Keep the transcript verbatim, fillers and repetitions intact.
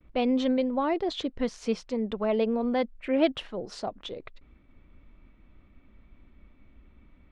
Benjamin, why does she persist in dwelling on that dreadful subject?